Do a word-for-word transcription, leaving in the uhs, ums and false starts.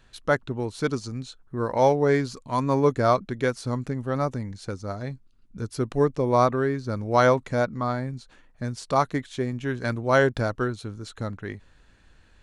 respectable citizens who are always on the lookout to get something for nothing, says I, that support the lotteries and wildcat mines and stock exchangers and wiretappers of this country.